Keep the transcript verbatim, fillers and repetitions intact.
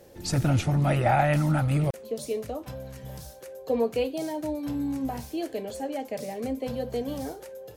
se transforma ya en un amigo. Yo siento como que he llenado un vacío que no sabía que realmente yo tenía